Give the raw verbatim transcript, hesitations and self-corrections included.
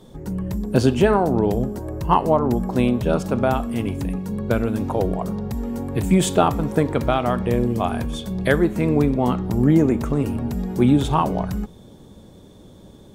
As a general rule, hot water will clean just about anything better than cold water. If you stop and think about our daily lives, everything we want really clean, we use hot water.